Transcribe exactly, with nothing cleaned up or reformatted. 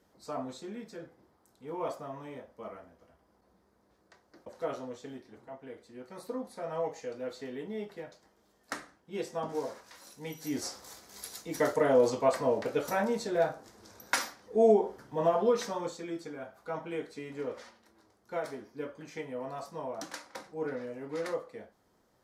сам усилитель, его основные параметры. В каждом усилителе в комплекте идет инструкция, она общая для всей линейки. Есть набор метиз и, как правило, запасного предохранителя. У моноблочного усилителя в комплекте идет кабель для включения выносного уровня регулировки